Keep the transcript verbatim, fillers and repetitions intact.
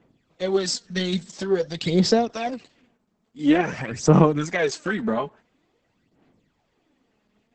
It was, they threw the case out there? Yeah, so this guy's free, bro.